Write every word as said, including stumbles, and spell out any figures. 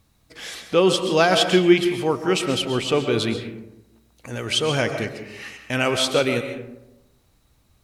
Those last two weeks before Christmas were so busy, and they were so hectic, and I was studying